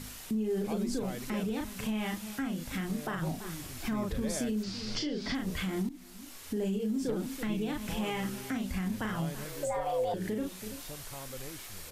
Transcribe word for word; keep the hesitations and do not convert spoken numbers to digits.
như ứng dụng i đê ép Care Ải Tháng Bảo, How to Xin Trừ Khang Tháng. Lấy ứng dụng i đê ép Care Ải Tháng Bảo, giao Việt Đức.